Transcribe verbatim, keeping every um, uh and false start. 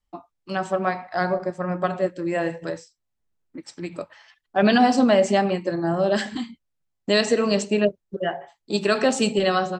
una forma, algo que forme parte de tu vida después. Me explico. Al menos eso me decía mi entrenadora. Debe ser un estilo de vida. Y creo que sí tiene bastante